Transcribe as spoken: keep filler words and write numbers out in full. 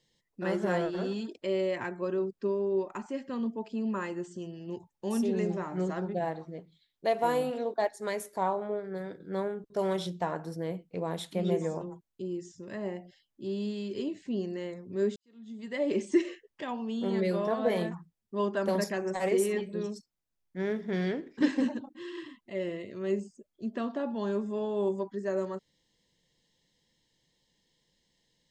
Mas Aham, aí, é, agora eu tô acertando um pouquinho mais, assim, no, onde sim, levar, nos sabe? lugares, né? Levar É, em lugares mais calmos, não, não tão agitados, né? Eu acho que é melhor. isso, isso, é. E, enfim, né? Meu estilo de vida é esse. O Calminha meu agora, também. voltando Então, para são casa cedo. parecidos. Uhum. É, mas então tá bom, eu vou, vou precisar dar uma